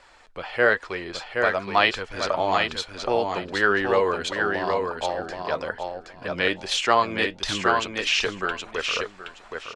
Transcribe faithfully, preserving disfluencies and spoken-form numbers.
But Heracles, Heracles, by the might of his arms, pulled the weary rowers, weary rowers all together, and made the strong made timbers of the ship quiver.